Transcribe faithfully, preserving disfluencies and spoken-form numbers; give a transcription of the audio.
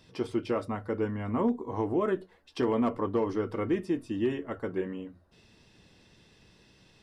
що сучасна Академія наук говорить, що вона продовжує традиції цієї академії.